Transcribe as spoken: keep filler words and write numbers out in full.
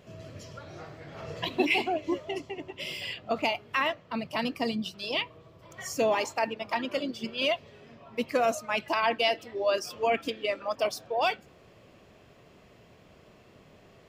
Okay, I'm a mechanical engineer. So I studied mechanical engineer because my target was working in motorsport.